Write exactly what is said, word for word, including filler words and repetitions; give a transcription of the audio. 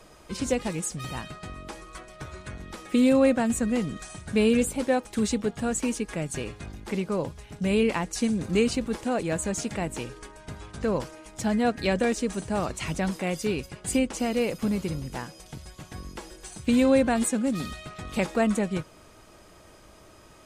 시작하겠습니다. 브이오에이 방송은 매일 새벽 두 시부터 세 시까지, 그리고 매일 아침 네 시부터 여섯 시까지, 또 저녁 여덟 시부터 자정까지 세 차례 보내드립니다. 브이오에이 방송은 객관적이고